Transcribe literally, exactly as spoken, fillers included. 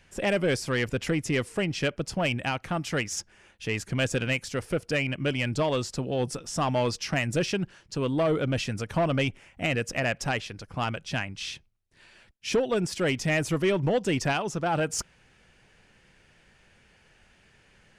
It's the anniversary of the Treaty of Friendship between our countries. She's committed an extra fifteen million dollars towards Samoa's transition to a low-emissions economy and its adaptation to climate change. Shortland Street has revealed more details about its